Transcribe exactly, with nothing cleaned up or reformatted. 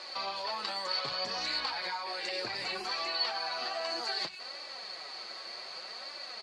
On the road, I got what they waiting for.